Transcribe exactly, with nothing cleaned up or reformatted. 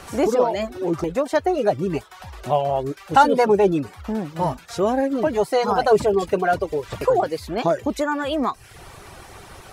ですよね。乗車定義がにめい。タンデムでにめい。座れる。これ女性の方後ろに乗ってもらうとこう。今日はですね、こちらの今